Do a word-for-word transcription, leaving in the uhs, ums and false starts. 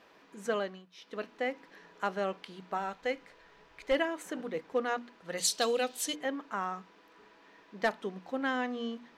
Zelený čtvrtek a Velký pátek, která se bude konat v restauraci M A. Datum konání